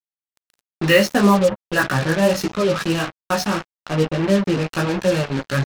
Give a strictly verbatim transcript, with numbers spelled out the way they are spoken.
De este modo, la carrera de psicología pasa a depender directamente del decano.